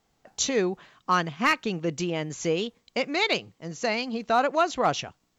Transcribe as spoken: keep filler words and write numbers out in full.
two on hacking the D N C, admitting and saying he thought it was Russia.